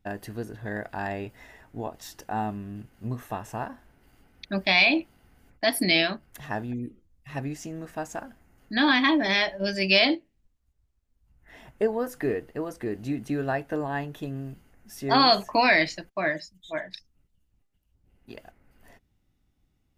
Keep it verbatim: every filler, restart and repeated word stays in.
uh, to visit her, I watched um, Mufasa. Okay, that's new. Have you have you seen Mufasa? No, I haven't. Ha- Was it good? It was good. It was good. Do you do you like the Lion King Oh, of series? course, of course, of course. Yeah.